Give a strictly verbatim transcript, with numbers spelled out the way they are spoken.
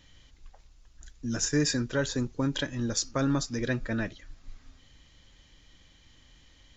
La sede central se encuentra en Las Palmas de Gran Canaria.